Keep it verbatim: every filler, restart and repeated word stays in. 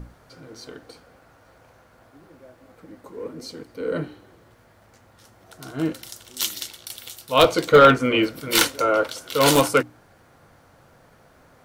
Insert. Pretty cool insert there. Alright. Lots of cards in these in these packs. They're almost like